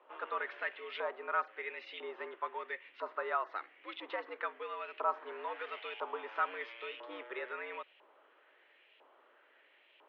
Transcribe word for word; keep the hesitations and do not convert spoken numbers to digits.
который, кстати, уже один раз переносили из-за непогоды, состоялся. Пусть участников было в этот раз немного, зато это были самые стойкие и преданные ему.